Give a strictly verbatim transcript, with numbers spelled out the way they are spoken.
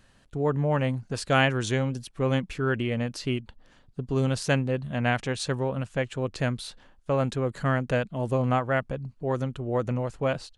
Toward morning, the sky had resumed its brilliant purity and its heat. The balloon ascended, and after several ineffectual attempts, fell into a current that, although not rapid, bore them toward the northwest.